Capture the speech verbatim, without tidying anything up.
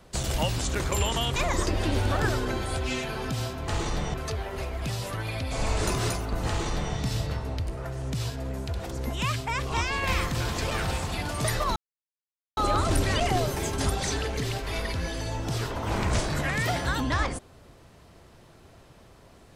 Obstacle on our confirmed.